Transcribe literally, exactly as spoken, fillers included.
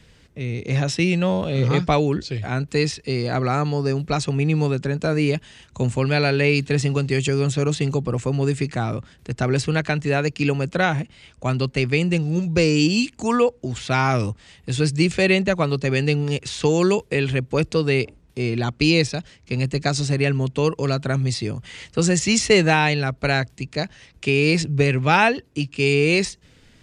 Eh, es así, ¿no, eh, eh, Paul? Sí. Antes eh, hablábamos de un plazo mínimo de treinta días conforme a la ley trescientos cincuenta y ocho guion cero cinco, pero fue modificado. Te establece una cantidad de kilometraje cuando te venden un vehículo usado. Eso es diferente a cuando te venden solo el repuesto de Eh, la pieza, que en este caso sería el motor o la transmisión. Entonces sí se da en la práctica que es verbal y que es